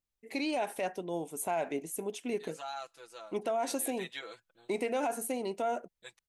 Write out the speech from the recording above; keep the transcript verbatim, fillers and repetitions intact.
cria afeto novo, sabe? Ele se multiplica. Exato, exato. Então eu acho Eu assim, entendi. o- entendeu o raciocínio? Então